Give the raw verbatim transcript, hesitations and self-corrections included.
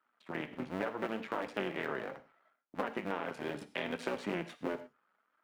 street who's never been in tri-state area recognizes and associates with